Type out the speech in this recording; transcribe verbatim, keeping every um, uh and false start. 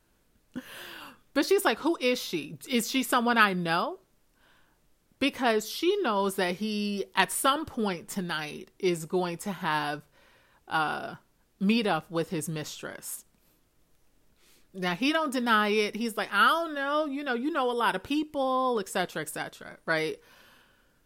But she's like, who is she? Is she someone I know? Because she knows that he, at some point tonight, is going to have uh, meet up with his mistress. Now, he don't deny it. He's like, I don't know. You know, you know a lot of people, et cetera, et cetera, right?